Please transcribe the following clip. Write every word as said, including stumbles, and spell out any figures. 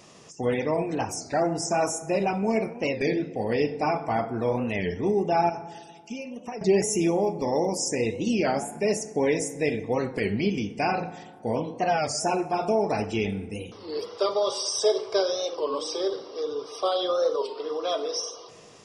fueron las causas de la muerte del poeta Pablo Neruda, quien falleció doce días después del golpe militar contra Salvador Allende. Estamos cerca de conocer el fallo de los tribunales